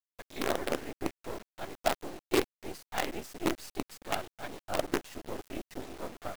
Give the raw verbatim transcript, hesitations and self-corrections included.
आणि टाकून एक पीस आयरिस रीड स्टिक्स घाल आणि अर्ध शुगर फ्री च्युइंग गम टाक.